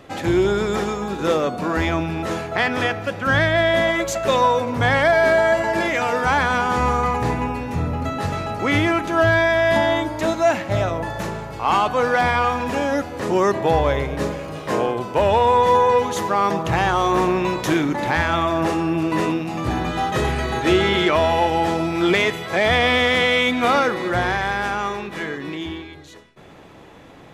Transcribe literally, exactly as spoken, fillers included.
To the brim and let the drinks go merrily around. We'll drink to the health of a rounder, poor boy, hoboes from town to town. The only thing around